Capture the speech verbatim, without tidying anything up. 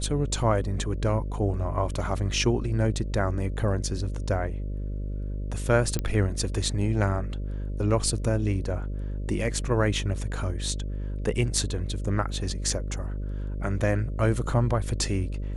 doctor retired into a dark corner after having shortly noted down the occurrences of the day. The first appearance of this new land, the loss of their leader, the exploration of the coast, the incident of the matches, et cetera, and then, overcome by fatigue,